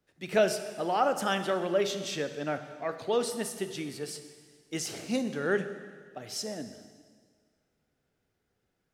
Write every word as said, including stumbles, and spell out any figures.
Because a lot of times our relationship and our, our closeness to Jesus is hindered by sin.